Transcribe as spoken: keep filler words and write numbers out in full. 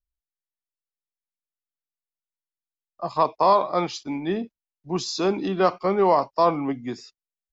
Axaṭer annect-nni n wussan i ilaqen i uɛalṭar n lmeyyet.